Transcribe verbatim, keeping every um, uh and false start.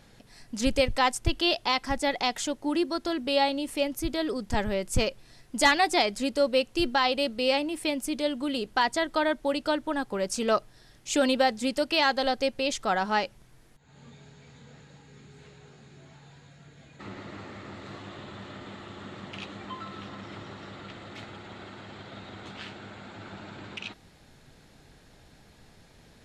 ধৃতের কাছ থেকে এক হাজার একশো কুড়ি বোতল বেআইনি ফেন্সিডিল উদ্ধার হয়েছে। জানা যায়, ধৃত ব্যক্তি বাইরে বেআইনি ফেন্সিডিলগুলি পাচার করার পরিকল্পনা করেছিল। শনিবার ধৃতকে আদালতে পেশ করা হয়।